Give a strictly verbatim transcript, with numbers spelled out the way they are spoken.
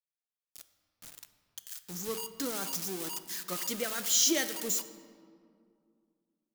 Вот так вот. Как тебя вообще допустить?